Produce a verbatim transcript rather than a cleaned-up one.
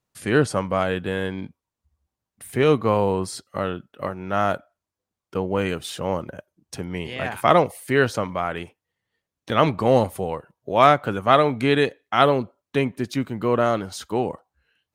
fear somebody, then field goals are are not the way of showing that to me. Yeah. Like if I don't fear somebody, then I'm going for it. Why? Because if I don't get it, I don't think that you can go down and score.